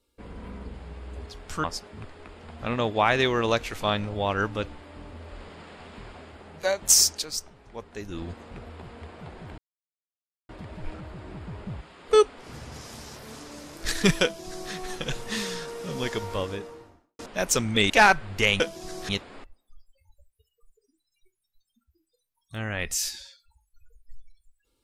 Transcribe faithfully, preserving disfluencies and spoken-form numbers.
It's pretty awesome. I don't know why they were electrifying the water, but that's just what they do. Boop. I'm like above it. That's amazing. God dang it. Alright.